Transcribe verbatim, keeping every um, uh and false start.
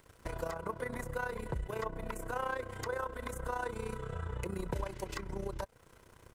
They gone up in the sky, way up in the sky, way up in the sky. Any boy touch the road.